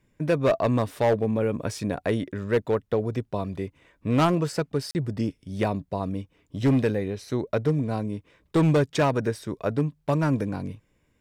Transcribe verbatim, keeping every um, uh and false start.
ꯗꯕ ꯑꯃ ꯐꯥꯎꯕ ꯃꯔꯝ ꯑꯁꯤꯅ ꯑꯩ ꯔꯦꯀꯣꯔꯗ ꯇꯧꯕꯗꯤ ꯄꯥꯝꯗꯦ ꯉꯥꯡꯕ ꯁꯛꯄꯁꯤꯕꯨꯗꯤ ꯌꯥꯝ ꯄꯥꯝꯃꯤ ꯌꯨꯝꯗ ꯂꯩꯔꯁꯨ ꯑꯗꯨꯝ ꯉꯥꯡꯉꯤ ꯇꯨꯝꯕ ꯆꯥꯕꯗꯁꯨ ꯑꯗꯨꯝ ꯄꯉꯥꯡꯗ ꯉꯥꯡꯉꯤ꯫